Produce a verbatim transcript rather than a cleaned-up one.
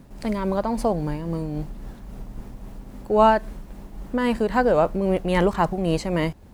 แต่งานมันก็ต้องส่งไหมมึงกูว่าไม่คือถ้าเกิดว่ามึงมีงานลูกค้าพรุ่งนี้ใช่ไหม